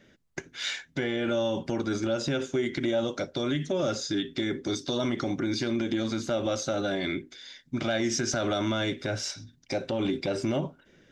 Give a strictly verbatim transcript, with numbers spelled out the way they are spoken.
Pero por desgracia fui criado católico, así que pues toda mi comprensión de Dios está basada en raíces abramaicas católicas, ¿no?